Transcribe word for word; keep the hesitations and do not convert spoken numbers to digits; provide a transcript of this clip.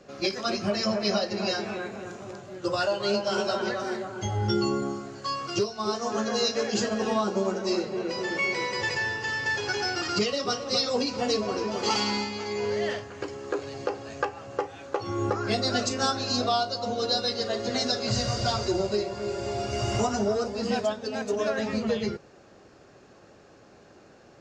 एक बारी खड़े होके हाजरियां दोबारा नहीं कहागा बेटा। जो मां नूं मनदे जो कृष्ण भगवान नूं मनदे जेड़े बनते उही खड़े होने। कहने नचना भी इबादत हो जाए जे नचने का किसी को ढंग होवे उन्हें होर किसी रंग की लोड़ नहीं।